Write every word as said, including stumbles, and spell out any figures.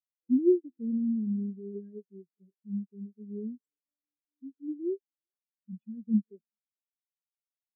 Here's the feeling when you realize you've got things you never used. Have you? And try them different.